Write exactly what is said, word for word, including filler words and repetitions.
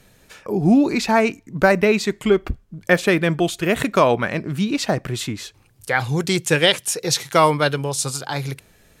Hoe is hij bij deze club F C Den Bosch terechtgekomen en wie is hij precies? Ja, hoe die terecht is gekomen bij Den Bosch, dat is eigenlijk